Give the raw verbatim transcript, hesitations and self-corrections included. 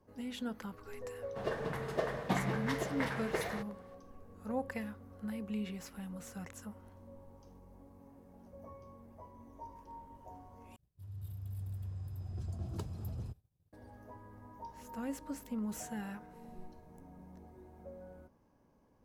Nežno tapkajte. S konicami prstov roke najbližje svojemu srcu. Zdaj spustimo vse